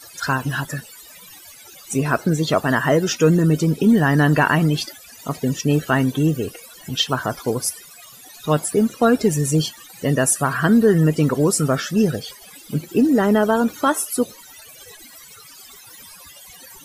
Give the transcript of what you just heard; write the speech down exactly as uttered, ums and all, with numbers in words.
tragen hatte. Sie hatten sich auf eine halbe Stunde mit den Inlinern geeinigt, auf dem schneefreien Gehweg, ein schwacher Trost. Trotzdem freute sie sich, denn das Verhandeln mit den Großen war schwierig, und Inliner waren fast so